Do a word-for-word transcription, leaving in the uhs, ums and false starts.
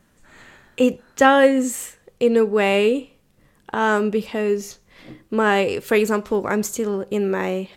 It does in a way, um, because my, for example, I'm still in my